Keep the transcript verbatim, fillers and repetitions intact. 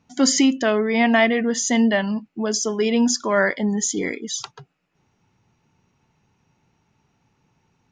Esposito, reunited with Sinden, was the leading scorer in the series.